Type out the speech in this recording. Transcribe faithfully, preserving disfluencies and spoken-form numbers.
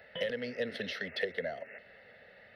Enemy infantry taken out.